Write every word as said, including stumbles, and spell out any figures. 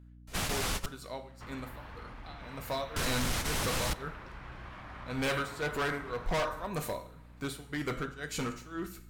For the Lord is always in the Father, I in the Father, and with the Father, and never separated or apart from the Father. This will be the projection of truth